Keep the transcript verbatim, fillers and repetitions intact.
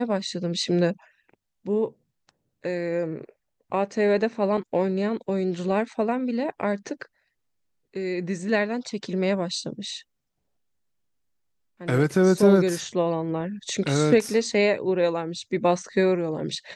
başladım şimdi. Bu e, A T V'de falan oynayan oyuncular falan bile artık e, dizilerden çekilmeye başlamış. Hani Evet evet sol evet. görüşlü olanlar. Çünkü Evet. sürekli şeye uğruyorlarmış, bir baskıya uğruyorlarmış.